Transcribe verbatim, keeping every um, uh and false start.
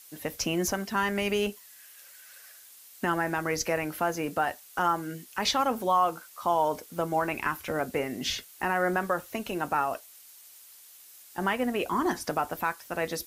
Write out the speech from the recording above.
fifteen sometime maybe. Now my memory's getting fuzzy, but um, I shot a vlog called The Morning After a Binge. And I remember thinking about, am I going to be honest about the fact that I just